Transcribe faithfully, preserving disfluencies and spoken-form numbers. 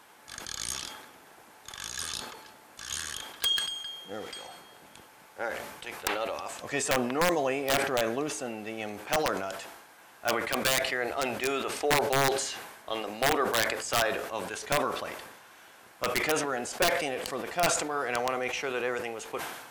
There we go. All right, take the nut off. Okay, so normally after I loosen the impeller nut, I would come back here and undo the four bolts on the motor bracket side of this cover plate. But because we're inspecting it for the customer and I want to make sure that everything was put